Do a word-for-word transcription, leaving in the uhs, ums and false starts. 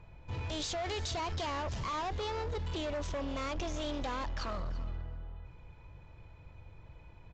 Be sure to check out Alabama the Beautiful Magazine dot com.